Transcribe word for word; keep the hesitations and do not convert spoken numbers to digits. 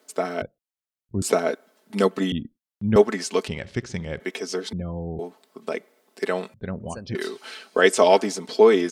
that was that nobody nobody's looking at fixing it because there's no like they don't they don't want to, right? So all these employees